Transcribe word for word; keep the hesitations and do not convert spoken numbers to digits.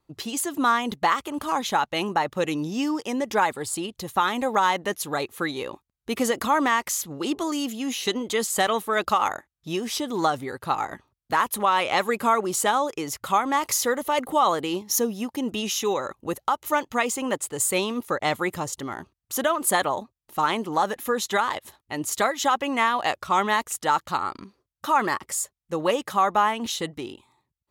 Peace of mind back in car shopping by putting you in the driver's seat to find a ride that's right for you. Because at CarMax, we believe you shouldn't just settle for a car. You should love your car. That's why every car we sell is CarMax certified quality, so you can be sure with upfront pricing that's the same for every customer. So don't settle. Find love at first drive and start shopping now at CarMax dot com. CarMax, the way car buying should be.